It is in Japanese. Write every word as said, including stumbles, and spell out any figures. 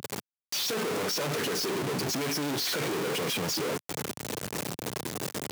したことがたくさんあった気がするけど、絶滅しかけてた気がしますよ。